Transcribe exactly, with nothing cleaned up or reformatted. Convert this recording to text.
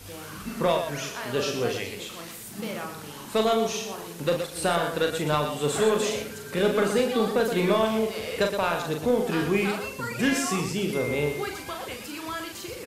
próprios das suas gentes. Falamos da produção tradicional dos Açores, que representa um património capaz de contribuir decisivamente